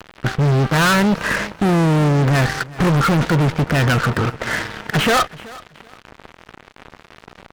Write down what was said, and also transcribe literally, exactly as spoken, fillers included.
proximitat i les promocions turístiques del futur. Això